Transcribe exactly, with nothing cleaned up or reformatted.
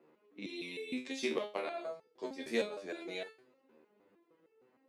y, y que sirva para concienciar a la ciudadanía